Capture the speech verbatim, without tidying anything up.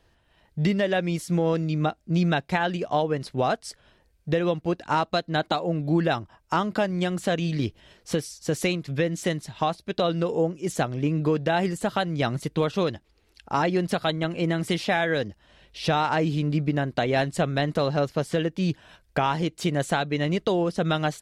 Dinala mismo ni, Ma- ni Macaulay Owens Watts, dalawampu't apat na taong gulang, ang kanyang sarili sa, sa Saint Vincent's Hospital noong isang linggo dahil sa kanyang sitwasyon. Ayon sa kanyang inang si Sharon, siya ay hindi binantayan sa mental health facility kahit sinasabi na nito sa mga